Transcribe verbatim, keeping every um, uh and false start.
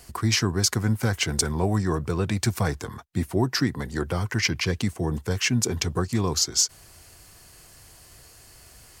increase your risk of infections and lower your ability to fight them. Before treatment, your doctor should check you for infections and tuberculosis.